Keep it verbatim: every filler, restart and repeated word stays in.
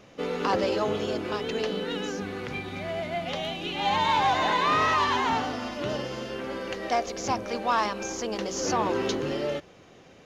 Are they only in my dreams? That's exactly why I'm singing this song to you.